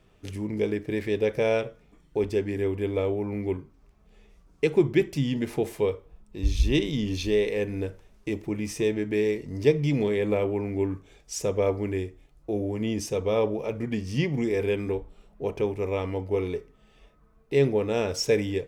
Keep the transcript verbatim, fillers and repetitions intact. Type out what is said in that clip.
jutgal e préfet Dakar o jaɓi rewde lawol ngol eko betti yimɓe foof G I G N e policeɓe ɓe jagguimo e lawol ngol sababude o woni sababu addude jibru e rendo o tawtorama golle ɗe gona sariya